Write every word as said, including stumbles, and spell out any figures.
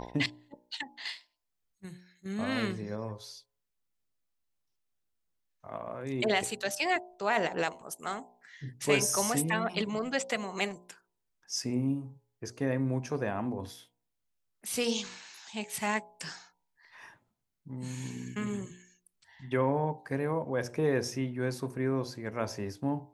Ay, Ujú. Dios. En Ay, la qué- situación actual hablamos, ¿no? O sea, en pues cómo está el sí, mundo este momento. sí, es que hay mucho de ambos. Sí, exacto. Mm, Mm, yo creo, o es que sí, yo he sufrido sí racismo.